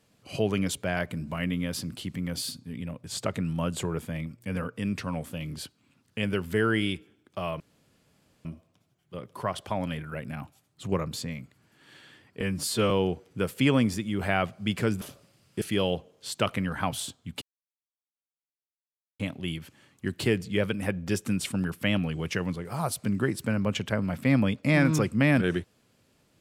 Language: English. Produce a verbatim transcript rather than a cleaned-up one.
holding us back and binding us and keeping us, you know, stuck in mud sort of thing. And there are internal things, and they're very um, uh, cross-pollinated right now is what I'm seeing. And so the feelings that you have, because you feel stuck in your house, you can't leave. Your kids, you haven't had distance from your family, which everyone's like, oh, it's been great spending a bunch of time with my family. And mm, it's like, man, maybe.